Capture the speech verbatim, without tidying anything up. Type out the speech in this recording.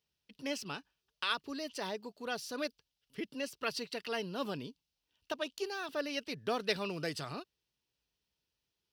फिटनेसमा आफूले चाहेको कुरा समेत फिटनेस प्रशिक्षकलाई नभनी तपाईँ किन आफैलाई यति डर देखाउनु हुँदैछ, हँ?